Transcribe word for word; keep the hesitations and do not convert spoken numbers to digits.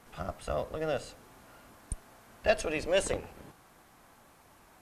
pops out. Look at this. That's what he's missing.